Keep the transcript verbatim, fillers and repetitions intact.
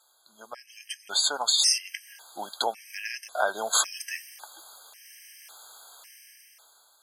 Pneuma, le seul en Sicile où il tombe à Leonforte.